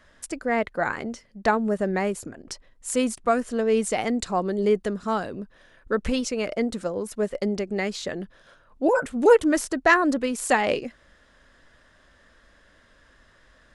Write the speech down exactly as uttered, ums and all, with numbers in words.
Mister Gradgrind, dumb with amazement, seized both Louisa and Tom and led them home, repeating at intervals with indignation, "What would Mister Bounderby say?"